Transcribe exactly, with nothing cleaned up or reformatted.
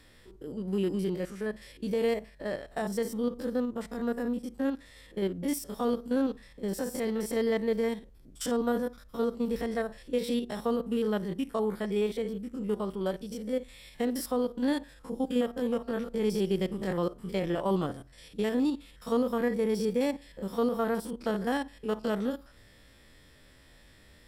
өзенде шушы идере абзасы булып турдым башкарма комитетинин. Биз халыктын социаль маселелерине де түшө алмадык. Халык нинди халда яшей, халык быйылларда бик ауыр халда яшеди, бик югалтуулар кечирди. Һәм биз халыкны хукук яктан яктарлык дәрәҗәгә дә күтәрелә алмадык. Ягъни халыкара дәрәҗәдә, халыкара судларда яктарлык